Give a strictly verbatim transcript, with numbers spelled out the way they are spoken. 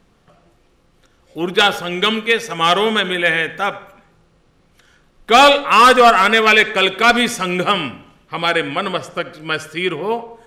ऊर्जा संगम के समारोह में मिले हैं तब। कल, आज और आने वाले कल का भी संगम हमारे मन मस्तक में स्थिर हो,